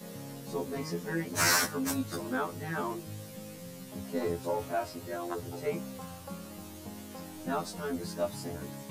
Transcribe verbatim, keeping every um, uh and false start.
So it makes it very easy for me to mount down. Okay, it's all passing down with the tape. Now it's time to stuff sand.